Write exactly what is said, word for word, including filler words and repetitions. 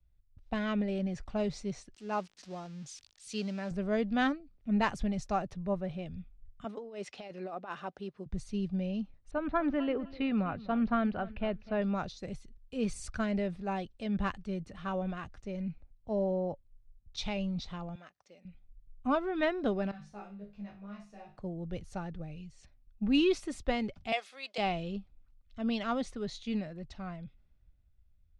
family and his closest loved ones seen him as the roadman, and that's when it started to bother him. I've always cared a lot about how people perceive me. Sometimes a little too much. Sometimes I've cared so much that it's, it's kind of like impacted how I'm acting or changed how I'm acting. I remember when I started looking at my circle a bit sideways. We used to spend every day, I mean, I was still a student at the time,